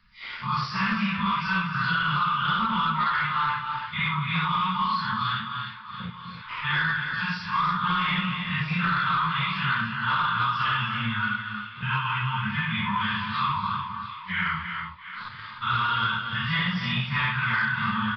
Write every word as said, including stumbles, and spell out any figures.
Uh, the Tennessee Captain